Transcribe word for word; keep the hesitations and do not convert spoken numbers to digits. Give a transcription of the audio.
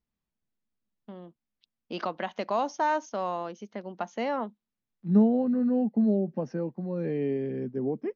Mm. ¿Y compraste cosas o hiciste algún paseo? No, no, no, como paseo como de, de bote.